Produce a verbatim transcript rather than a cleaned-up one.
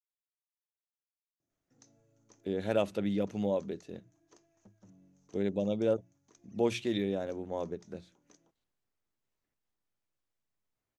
Eee, her hafta bir yapı muhabbeti. Böyle bana biraz boş geliyor yani bu muhabbetler.